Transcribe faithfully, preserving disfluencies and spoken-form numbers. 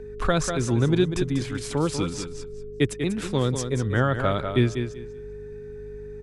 press is limited to these resources, its influence in America is